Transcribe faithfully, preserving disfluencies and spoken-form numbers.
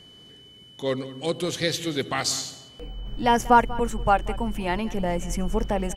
con otros gestos de paz. Las FARC, por su parte, confían en que la decisión fortalezca